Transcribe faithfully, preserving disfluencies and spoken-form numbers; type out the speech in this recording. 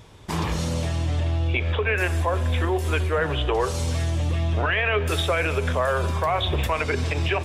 He put it in park, threw open the driver's door, ran out the side of the car, across the front of it, and jumped